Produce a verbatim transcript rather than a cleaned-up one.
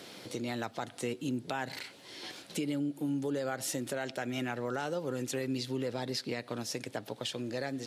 Tenía en la parte impar, tiene un, un bulevar central también arbolado, pero dentro de mis bulevares que ya conocen que tampoco son grandes.